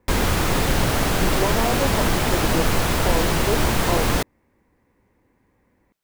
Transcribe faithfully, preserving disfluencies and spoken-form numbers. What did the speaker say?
Mittlerweile hat sich der Begriff Forensik auch